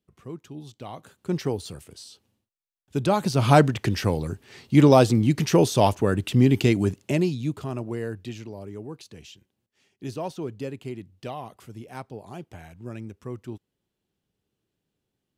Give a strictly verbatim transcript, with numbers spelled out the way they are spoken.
the Pro Tools Dock control surface. The Dock is a hybrid controller utilizing uControl software to communicate with any Yukon-aware digital audio workstation. It is also a dedicated dock for the Apple iPad running the Pro Tools.